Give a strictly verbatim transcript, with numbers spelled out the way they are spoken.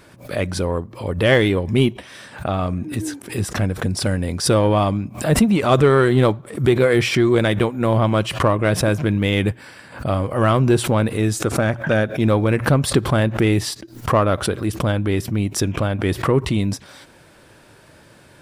eggs or, or dairy or meat, um, it's, it's kind of concerning. So um, I think the other, you know, bigger issue, and I don't know how much progress has been made uh, around this one, is the fact that, you know, when it comes to plant-based products, at least plant-based meats and plant-based proteins,